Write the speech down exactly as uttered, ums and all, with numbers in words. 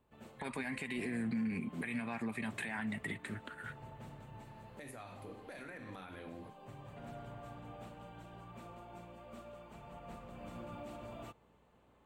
Poi puoi anche ri- ehm, rinnovarlo fino a tre anni addirittura. Esatto, beh, non è male uno.